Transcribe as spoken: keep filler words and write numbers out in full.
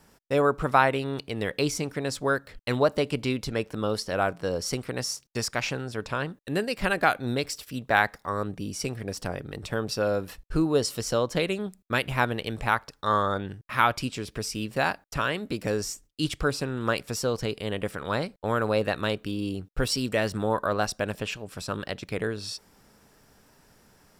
they were providing in their asynchronous work and what they could do to make the most out of the synchronous discussions or time. And then they kind of got mixed feedback on the synchronous time in terms of who was facilitating might have an impact on how teachers perceive that time, because each person might facilitate in a different way, or in a way that might be perceived as more or less beneficial for some educators.